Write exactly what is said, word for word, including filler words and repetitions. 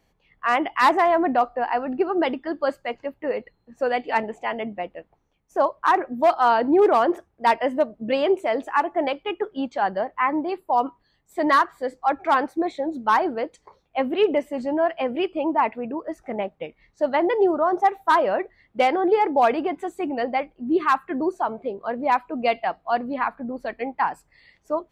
And as I am a doctor, I would give a medical perspective to it so that you understand it better. So our uh, neurons, that is the brain cells, are connected to each other and they form synapses or transmissions by which every decision or everything that we do is connected. So when the neurons are fired, then only our body gets a signal that we have to do something, or we have to get up, or we have to do certain tasks. So